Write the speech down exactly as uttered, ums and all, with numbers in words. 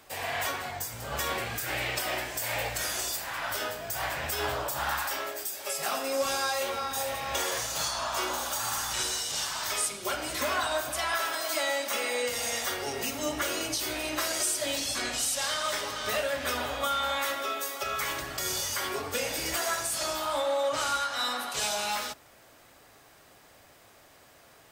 Tell me why. See, when we come down, yeah, yeah, we will be dreaming safe and sound. Better know why. Well, baby, that's all I've got.